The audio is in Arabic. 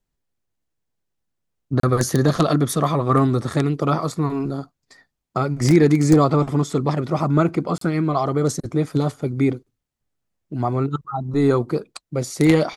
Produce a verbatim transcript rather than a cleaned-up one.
ده بس اللي دخل قلبي بصراحه الغرام ده. تخيل انت رايح اصلا آه، جزيره، دي جزيره يعتبر في نص البحر، بتروحها بمركب اصلا يا اما العربيه، بس تلف لفه كبيره ومعمول لها معديه وكده. بس هي